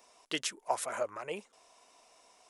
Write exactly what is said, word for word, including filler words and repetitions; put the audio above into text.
Did you offer her money?